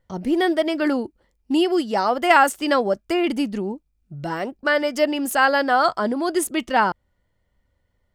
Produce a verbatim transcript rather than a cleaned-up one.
ಅಭಿನಂದನೆಗಳು! ನೀವು ಯಾವ್ದೇ ಆಸ್ತಿನ ಒತ್ತೆ ಇಡ್ದಿದ್ರೂ ಬ್ಯಾಂಕ್ ಮ್ಯಾನೇಜರ್ ನಿಮ್ ಸಾಲನ ಅನುಮೋದಿಸ್ಬಿಟ್ರಾ?!